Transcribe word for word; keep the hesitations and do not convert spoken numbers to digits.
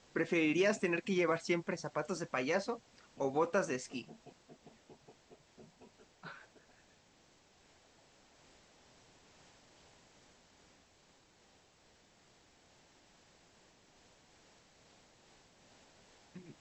¿Preferirías tener que llevar siempre zapatos de payaso o botas de esquí?